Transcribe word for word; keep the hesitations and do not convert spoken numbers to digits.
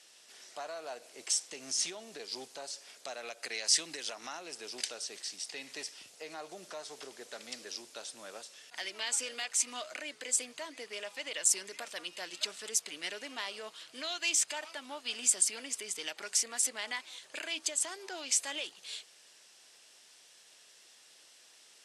para la extensión de rutas, para la creación de ramales de rutas existentes, en algún caso creo que también de rutas nuevas. Además, el máximo representante de la Federación Departamental de Choferes Primero de Mayo no descarta movilizaciones desde la próxima semana, rechazando esta ley.